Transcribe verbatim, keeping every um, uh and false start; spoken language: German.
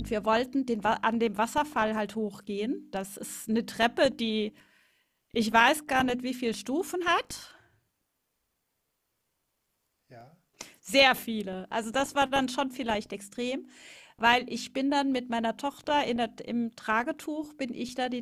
wir wollten den, an dem Wasserfall halt hochgehen. Das ist eine Treppe, die, ich weiß gar nicht, wie viele Stufen hat. Ja. Sehr viele. Also das war dann schon vielleicht extrem, weil ich bin dann mit meiner Tochter in der, im Tragetuch, bin ich da die